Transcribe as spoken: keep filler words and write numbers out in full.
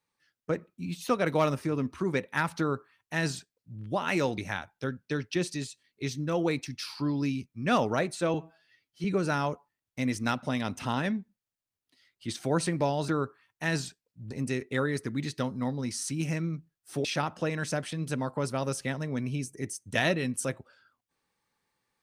but you still got to go out on the field and prove it after as wild he had. There, there just is, is no way to truly know, right? So he goes out and is not playing on time. He's forcing balls or as into areas that we just don't normally see him for shot play interception to Marquez Valdes-Scantling when he's it's dead. And it's like,